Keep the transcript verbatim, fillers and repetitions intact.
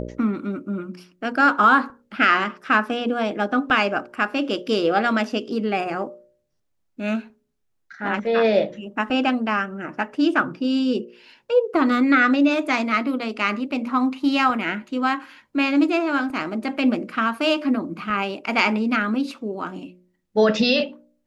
อืมอืมอืมแล้วก็อ๋อหาคาเฟ่ด้วยเราต้องไปแบบคาเฟ่เก๋ๆว่าเรามาเช็คอินแล้วนะร้านคาเฟ่คาเฟ่คาเฟ่ดังๆอ่ะสักที่สองที่เอ้ยตอนนั้นนะไม่แน่ใจนะดูรายการที่เป็นท่องเที่ยวนะที่ว่าแม้ไม่ใช่วังแสงมันจะเป็นเหมือนคาเฟ่ขนมไทยแต่อันนี้นาไม่ชัวร์ไงโบทิก